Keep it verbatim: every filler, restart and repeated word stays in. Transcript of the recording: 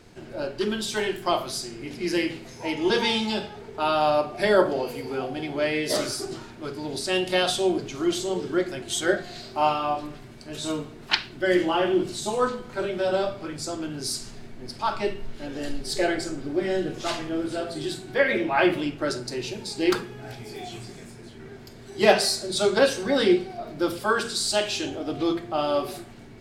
uh, demonstrated prophecy. He's a, a living uh, parable, if you will, in many ways. He's with the little sandcastle with Jerusalem, the brick, thank you, sir. Um, and so very lively with the sword, cutting that up, putting some in his, in his pocket, and then scattering some to the wind and chopping those up. So just very lively presentations. David? Yes, and so that's really the first section of the book of